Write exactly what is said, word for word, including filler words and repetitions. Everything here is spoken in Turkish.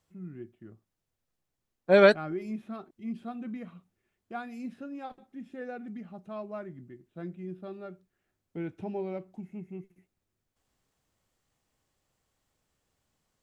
üretiyor. Evet. Yani ve insan insanda bir yani insanın yaptığı şeylerde bir hata var gibi. Sanki insanlar böyle tam olarak kusursuz